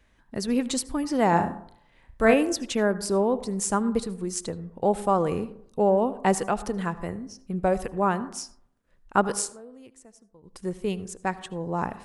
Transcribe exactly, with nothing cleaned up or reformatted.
As we have just pointed out, brains which are absorbed in some bit of wisdom or folly, or, as it often happens, in both at once, are but slowly accessible to the things of actual life.